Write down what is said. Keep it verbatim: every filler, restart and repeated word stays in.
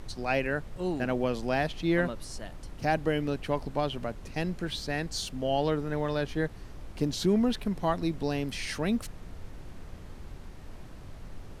It's lighter Ooh, than it was last year. I'm upset. Cadbury milk chocolate bars are about ten percent smaller than they were last year. Consumers can partly blame shrink